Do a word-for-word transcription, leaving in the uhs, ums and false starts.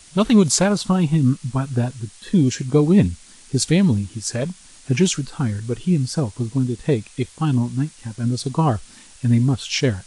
Nothing would satisfy him but that the two should go in. His family, he said, had just retired, but he himself was going to take a final nightcap and a cigar, and they must share it.